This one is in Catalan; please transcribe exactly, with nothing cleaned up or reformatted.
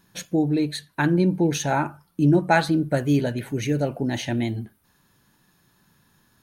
Els poders públics han d'impulsar i no pas impedir la difusió del coneixement.